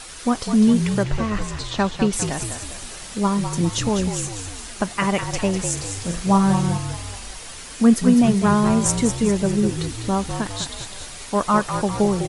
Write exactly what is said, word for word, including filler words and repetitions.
What neat repast shall feast us, light and choice, of Attic taste with wine, whence we may rise to hear the lute well touched, or artful voice